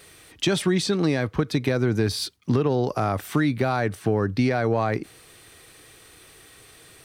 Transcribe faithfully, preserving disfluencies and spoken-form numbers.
Just recently, I've put together this little uh, free guide for D I Y